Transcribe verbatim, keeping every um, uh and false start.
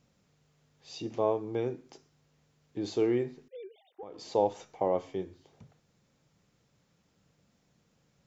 Sebamed Eucerin White Soft Paraffin